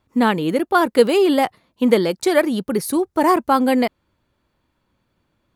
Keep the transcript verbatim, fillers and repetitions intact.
நான் எதிர்பார்க்கவே இல்ல இந்த லெக்சரர் இப்படி சூப்பரா இருப்பாங்கன்னு